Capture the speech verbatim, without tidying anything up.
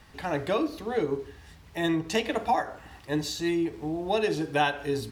kind of go through and take it apart and see what is it that is